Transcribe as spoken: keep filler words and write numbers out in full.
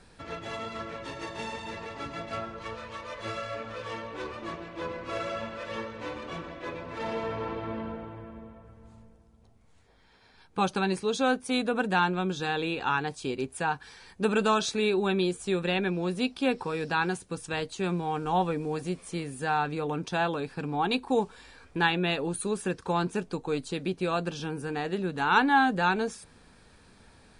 Poštovani slušalci, dobar dan vam želi Ana Ćirica. Dobrodošli u emisiju Vreme muzike, koju danas posvećujemo novoj muzici za violončelo i harmoniku. Naime, u susret koncertu koji će biti održan za nedelju dana, danas